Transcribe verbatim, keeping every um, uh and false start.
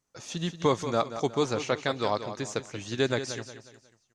Filipovna propose à chacun de raconter sa plus vilaine action.